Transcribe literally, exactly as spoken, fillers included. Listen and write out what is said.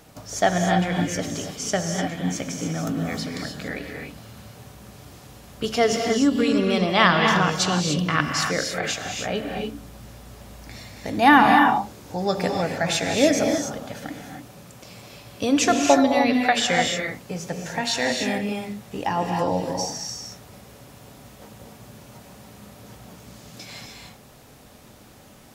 seven hundred fifty, seven hundred sixty millimeters of mercury. Because you breathing in and out is not changing atmospheric pressure, right? But now, we'll look at where pressure is a little bit different. Intrapulmonary pressure is the pressure in the alveolus.